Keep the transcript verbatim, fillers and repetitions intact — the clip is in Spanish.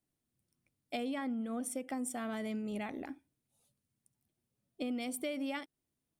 Ella no se cansaba de mirarla. En este día,